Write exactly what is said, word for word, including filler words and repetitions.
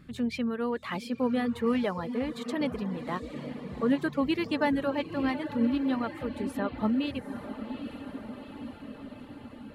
중심으로 다시 보면 좋을 영화들 추천해드립니다. 오늘도 독일을 기반으로 활동하는 독립영화 프로듀서 범미 리포터